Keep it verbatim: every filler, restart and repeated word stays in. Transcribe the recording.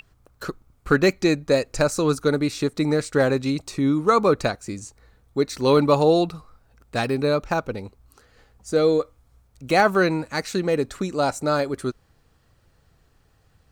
c- predicted that Tesla was going to be shifting their strategy to robo-taxis, which, lo and behold, that ended up happening. So Gavin actually made a tweet last night, which was